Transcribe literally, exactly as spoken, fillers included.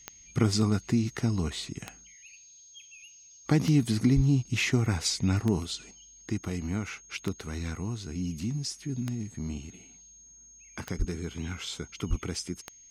про золотые колосья. Поди взгляни еще раз на розы. Ты поймешь, что твоя роза единственная в мире. А когда вернешься, чтобы проститься